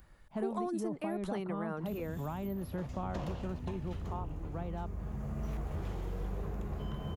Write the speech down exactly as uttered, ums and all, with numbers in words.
Head Who over owns an airplane around type here? Brian in the search bar. Hit those page will pop right up.